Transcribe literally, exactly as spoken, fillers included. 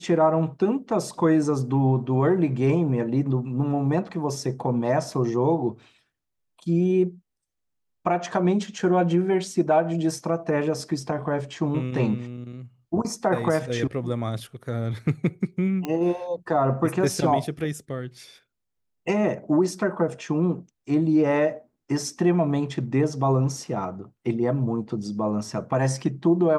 tiraram tantas coisas do, do early game ali, no, no momento que você começa o jogo, que praticamente tirou a diversidade de estratégias que o StarCraft um hum, tem. O StarCraft é, isso daí é problemático, cara. É, cara, porque especialmente assim, ó, para esporte. É, o StarCraft um, ele é extremamente desbalanceado. Ele é muito desbalanceado. Parece que tudo é